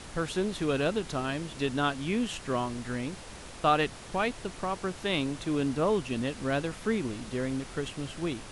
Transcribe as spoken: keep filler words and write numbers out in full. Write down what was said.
Persons who at other times did not use strong drink thought it quite the proper thing to indulge in it rather freely during the Christmas week.